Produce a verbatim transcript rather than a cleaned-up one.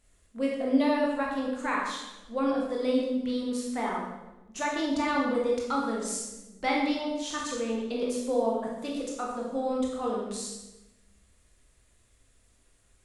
With a nerve-wracking crash, one of the laden beams fell, dragging down with it others, bending, shattering in its fall a thicket of the horned columns.